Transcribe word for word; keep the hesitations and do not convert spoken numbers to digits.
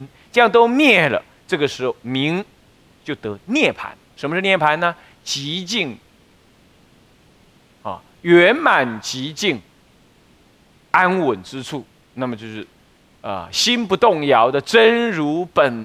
这样都灭了，这个时候明就得涅槃。什么是涅槃呢？极尽啊，圆满极尽安稳之处，那么就是啊，心不动摇的真如本